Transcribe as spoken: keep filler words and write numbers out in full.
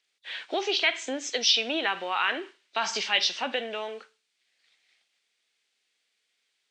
Ruf ich letztens im Chemielabor an? War es die falsche Verbindung?